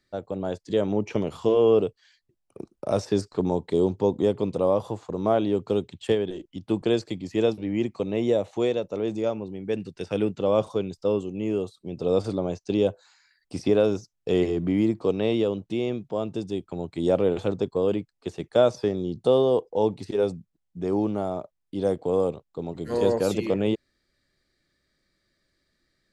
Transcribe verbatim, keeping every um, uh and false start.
ah, con maestría mucho mejor, haces como que un poco ya con trabajo formal, yo creo que chévere. ¿Y tú crees que quisieras vivir con ella afuera? Tal vez, digamos, me invento, te sale un trabajo en Estados Unidos mientras haces la maestría, quisieras eh, vivir con ella un tiempo antes de como que ya regresarte a Ecuador y que se casen y todo, o quisieras de una ir a Ecuador, como que quisieras No, quedarte con sí. ella.